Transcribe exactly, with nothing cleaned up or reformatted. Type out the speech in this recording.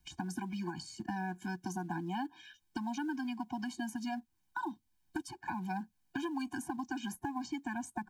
czy tam zrobiłeś w to zadanie, to możemy do niego podejść na zasadzie, o, to ciekawe, że mój sabotażysta właśnie teraz tak